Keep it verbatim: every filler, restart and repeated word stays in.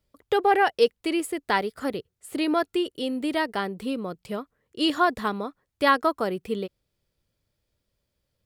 October ଏକତିରିଶ ତାରିଖରେ ଶ୍ରୀମତୀ ଇନ୍ଦିରା ଗାନ୍ଧୀ ମଧ୍ୟ ଇହଧାମ ତ୍ୟାଗ କରିଥିଲେ ।